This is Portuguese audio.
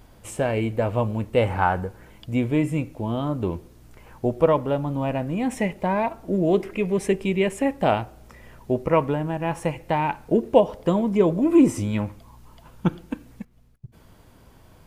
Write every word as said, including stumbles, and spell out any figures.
Isso aí dava muito errado. De vez em quando, o problema não era nem acertar o outro que você queria acertar. O problema era acertar o portão de algum vizinho.